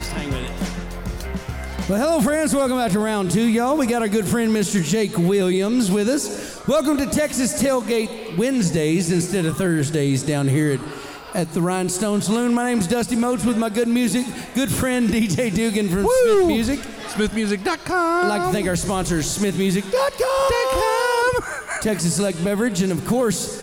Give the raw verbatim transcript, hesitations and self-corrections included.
Hang with it. Well, hello, friends. Welcome back to round two, y'all. We got our good friend, Mister Jake Williams, with us. Welcome to Texas Tailgate Wednesdays instead of Thursdays down here at, at the Rhinestone Saloon. My name's Dusty Moats with my good music, good friend D J Dugan from Woo! Smith Music. Smith Music dot com. I'd like to thank our sponsors, Smith Music dot com, Texas Select Beverage, and of course,